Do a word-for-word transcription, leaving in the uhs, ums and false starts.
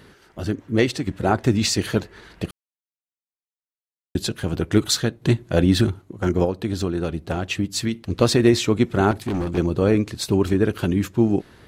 Also am meisten geprägt hat ist sicher die von der Glückskette, eine riesige, eine gewaltige Solidarität schweizweit. Und das hat uns schon geprägt, wie man, wie man da eigentlich das Dorf wieder aufbauen kann.